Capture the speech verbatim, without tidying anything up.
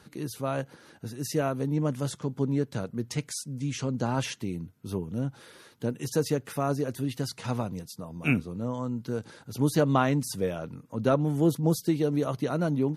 ist, weil es ist ja, wenn jemand was komponiert hat mit Texten, die schon dastehen, so, ne, dann ist das ja quasi, als würde ich das covern jetzt nochmal, mhm. so, ne, und äh, das muss ja meins werden. Und da muss, musste ich irgendwie auch die anderen Jungs